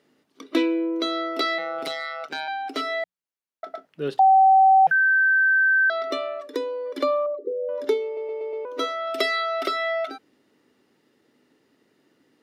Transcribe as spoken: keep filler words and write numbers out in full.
Those